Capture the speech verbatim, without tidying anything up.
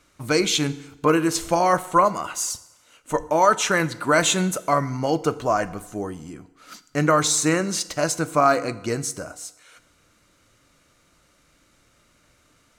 salvation, but it is far from us. For our transgressions are multiplied before you, and our sins testify against us.